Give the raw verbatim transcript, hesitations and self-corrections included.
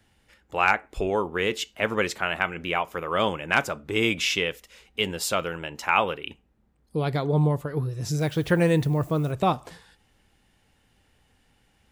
Black, poor, rich, everybody's kind of having to be out for their own. And that's a big shift in the Southern mentality. Well, I got one more for, ooh, this is actually turning into more fun than I thought.